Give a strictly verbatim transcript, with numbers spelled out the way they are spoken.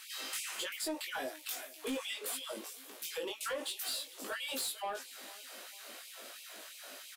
Jackson Kayak, we make fun. Penny Branches, pretty smart.